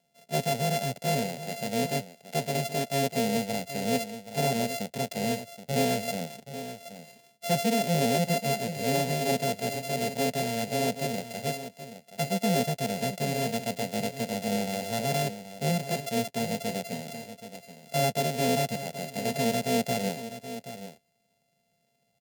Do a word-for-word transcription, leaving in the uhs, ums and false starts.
La favoarea actualei decadente, populistul caută migrației, fără noastră proprie, relații. Sosirea iminentă a eclavei într-o poziție de frunte în Nagorno-Karabakh a fost anunțată redactorilor de către Directiva Domnului Zavară, miercuri cincisprezece decembrie. A apărut de îndată pe această dată în data internă.